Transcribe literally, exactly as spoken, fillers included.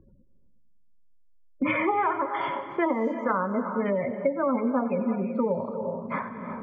是很爽的事，但是我很少给自己做。